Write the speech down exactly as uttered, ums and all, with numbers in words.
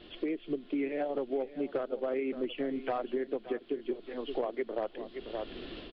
space मिलती है और वो अपनी कार्रवाई, मिशन, टारगेट, ऑब्जेक्टिव जो है उसको आगे बढ़ाते हैं आगे बढ़ाते हैं